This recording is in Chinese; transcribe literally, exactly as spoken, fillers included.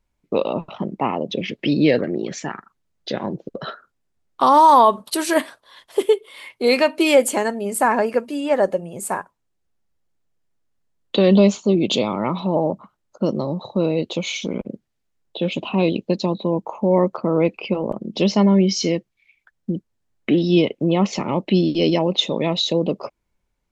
个很大的就是毕业的弥撒这样子。哦，就是有一个毕业前的弥撒和一个毕业了的弥撒。对，类似于这样，然后可能会就是就是它有一个叫做 core curriculum，就相当于一些你毕业你要想要毕业要求要修的课。